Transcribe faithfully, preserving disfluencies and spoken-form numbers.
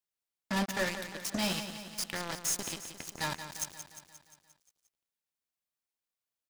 Contrary to its name, Sterling City is not.